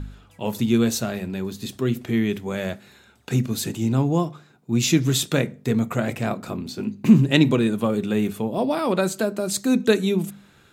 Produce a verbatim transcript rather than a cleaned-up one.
of the U S A, and there was this brief period where people said, you know what, we should respect democratic outcomes. And anybody that voted Leave thought, oh, wow, that's that, that's good that you've